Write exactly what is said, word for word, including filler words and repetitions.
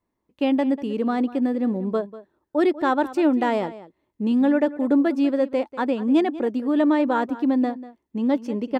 ക്കേണ്ടെന്ന് തീരുമാനിക്കുന്നതിന് മുമ്പ് ഒരു കവർച്ചയുണ്ടായാൽ നിങ്ങളുടെ കുടുംബജീവിതത്തെ അതെങ്ങനെ പ്രതികൂലമായി ബാധിക്കുമെന്ന് നിങ്ങൾ ചിന്തിക്കണം.